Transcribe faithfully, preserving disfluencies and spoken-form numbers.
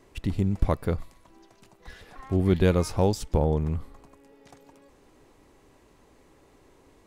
ich die hinpacke. Wo wir der das Haus bauen.